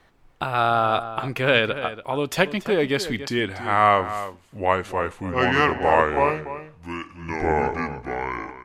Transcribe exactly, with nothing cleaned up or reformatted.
Uh, I'm good. I'm good. Uh, although technically, I guess we did have Wi-Fi if we wanted to buy it. But no, we didn't buy it.